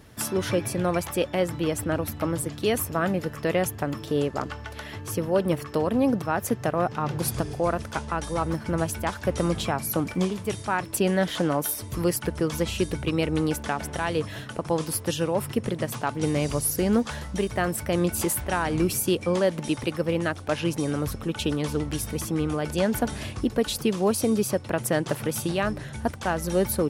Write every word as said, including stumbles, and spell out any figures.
Слушайте новости эс би эс на русском языке. С вами Виктория Станкеева. Сегодня вторник, двадцать второе августа. Коротко о главных новостях к этому часу. Лидер партии Nationals выступил в защиту премьер-министра Австралии по поводу стажировки, предоставленной его сыну. Британская медсестра Люси Летби приговорена к пожизненному заключению за убийство семи младенцев. И почти восемьдесят процентов россиян отказываются участвовать